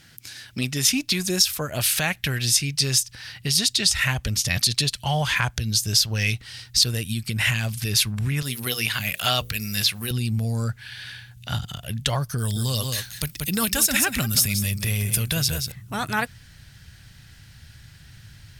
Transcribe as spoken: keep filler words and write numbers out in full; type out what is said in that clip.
I mean, does he do this for effect, or does he just, is this just happenstance? It just all happens this way so that you can have this really, really high up and this really more uh, darker look. look. But, but no, it doesn't, it doesn't happen, happen on the same day, day, though, does it? Well, not a